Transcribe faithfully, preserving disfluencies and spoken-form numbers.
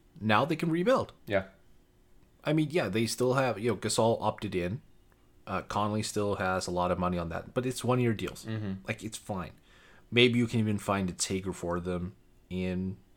Now they can rebuild. Yeah. I mean, yeah, they still have, you know, Gasol opted in. Uh, Conley still has a lot of money on that, but it's one-year deals. Mm-hmm. Like, it's fine. Maybe you can even find a taker for them in